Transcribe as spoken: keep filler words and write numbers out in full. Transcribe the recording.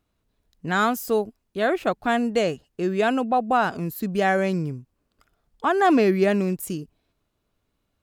Nanso yɛrehwɛ kwan dɛ awia no bɛbɔ a nsu biara nnyim. Ɔnam awia no nti,